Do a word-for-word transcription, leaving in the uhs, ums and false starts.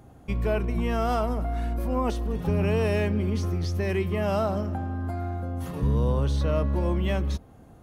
Η καρδιά, φως που τρέμει στη στεριά, φως από μια